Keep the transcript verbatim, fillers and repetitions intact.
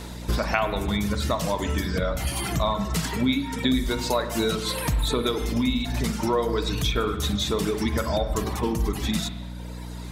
to Halloween. That's not why we do that. Um, we do events like this so that we can grow as a church and so that we can offer the hope of Jesus.